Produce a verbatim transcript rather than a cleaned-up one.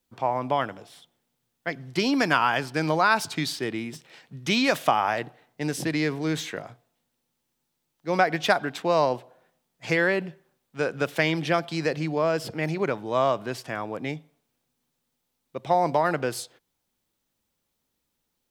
Paul and Barnabas. Right? Demonized in the last two cities, deified in the city of Lystra. Going back to chapter twelve, Herod, the, the fame junkie that he was, man, he would have loved this town, wouldn't he? But Paul and Barnabas